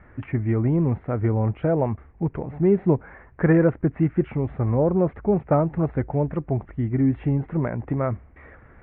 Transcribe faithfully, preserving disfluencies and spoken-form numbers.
Znači violinu sa violončelom u tom smislu kreira specifičnu sonornost, konstantno se kontrapunktski igrajući instrumentima.